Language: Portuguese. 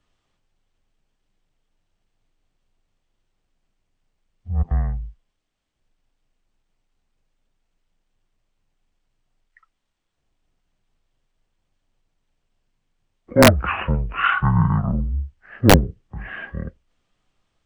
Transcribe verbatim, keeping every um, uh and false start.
Quantos sentiram? Só isso.